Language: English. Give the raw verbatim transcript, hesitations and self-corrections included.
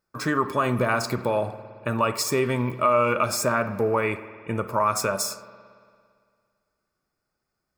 retriever playing basketball and like saving a, a sad boy in the process.